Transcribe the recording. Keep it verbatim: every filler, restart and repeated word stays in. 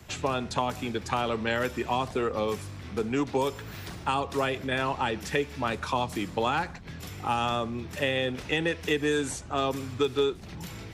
Fun talking to Tyler Merritt, the author of the new book out right now, I Take My Coffee Black. Um, and in it, it is um, the, the